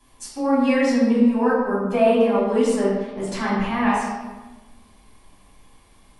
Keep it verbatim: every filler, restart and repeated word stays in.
His four years in New York were vague and elusive as time passed.